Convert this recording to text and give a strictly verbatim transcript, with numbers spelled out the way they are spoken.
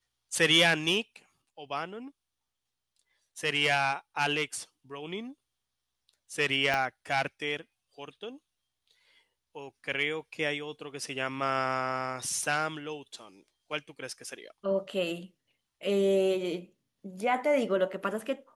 Sería Nick O'Bannon. Sería Alex Browning. Sería Carter Horton. O creo que hay otro que se llama Sam Lowton. ¿Cuál tú crees que sería? Ok. Eh, ya te digo, lo que pasa es que